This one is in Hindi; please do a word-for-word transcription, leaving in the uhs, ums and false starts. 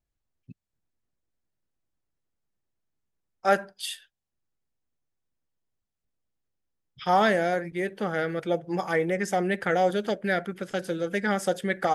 अच्छा। हाँ यार, ये तो है। मतलब म- आईने के सामने खड़ा हो जाओ तो अपने आप ही पता चल जाता है कि हाँ सच में का